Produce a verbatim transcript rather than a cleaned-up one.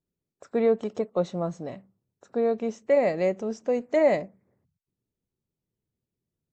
作り置き結構しますね。作り置きして、冷凍しといて、